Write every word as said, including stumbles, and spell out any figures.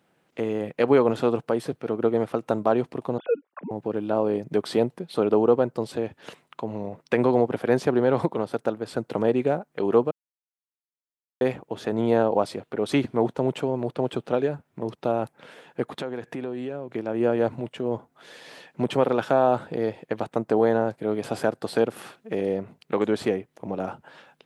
Eh, he podido conocer otros países, pero creo que me faltan varios por conocer, como por el lado de, de Occidente, sobre todo Europa. Entonces, como tengo como preferencia primero conocer tal vez Centroamérica, Europa, Oceanía o Asia. Pero sí, me gusta mucho, me gusta mucho Australia. Me gusta, he escuchado que el estilo de vida o que la vida ya es mucho, mucho más relajada, eh, es bastante buena. Creo que se hace harto surf, eh, lo que tú decías ahí, como la,